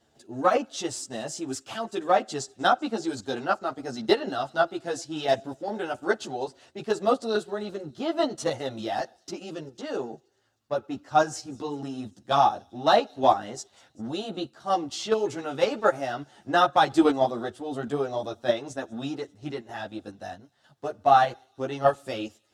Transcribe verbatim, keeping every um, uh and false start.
righteousness. He was counted righteous, not because he was good enough, not because he did enough, not because he had performed enough rituals, because most of those weren't even given to him yet to even do, but because he believed God. Likewise, we become children of Abraham, not by doing all the rituals or doing all the things that we did, he didn't have even then, but by putting our faith